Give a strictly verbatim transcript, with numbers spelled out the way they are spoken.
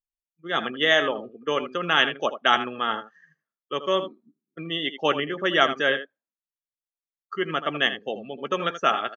ทุกอย่างมันแย่ลง ผมโดนเจ้านายนั้นกดดันลงมา แล้วก็มันมีอีกคนหนึ่งที่พยายามจะ ขึ้นมาตำแหน่งผม ผมก็ต้องรักษา